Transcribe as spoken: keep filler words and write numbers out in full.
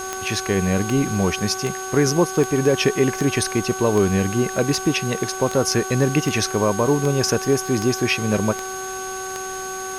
энергии, мощности, производство и передача электрической и тепловой энергии, обеспечение эксплуатации энергетического оборудования в соответствии с действующими нормативами.